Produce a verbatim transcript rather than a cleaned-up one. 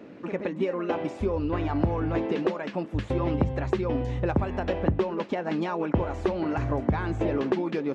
Porque perdieron la visión, no hay amor, no hay temor, hay confusión, distracción. Es la falta de perdón lo que ha dañado el corazón, la arrogancia, el orgullo de